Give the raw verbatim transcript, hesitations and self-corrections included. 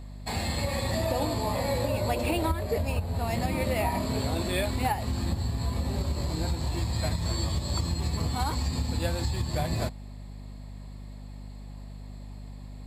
Don't, like, hang on to me so I know you're there. Hang on to you? Yes. You have this huge backpack. Huh? But you have this huge backpack.